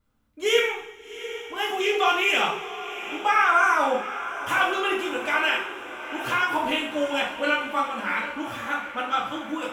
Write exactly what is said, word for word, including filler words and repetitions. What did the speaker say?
ยิ้มมึงให้กูยิ้มตอนนี้เหรอมึงบ้าเปล่าข้าวเพื่อนไม่ได้กินเหมือนกันน่ะลูกค้าคอมเพลนกูไงเวลามึงฟังปัญหาลูกค้ามันมาเพิ่งพูด